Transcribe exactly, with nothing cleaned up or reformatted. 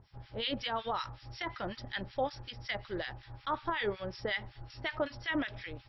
Ejawa, second and fourth is secular. Upper Irunse, second cemetery.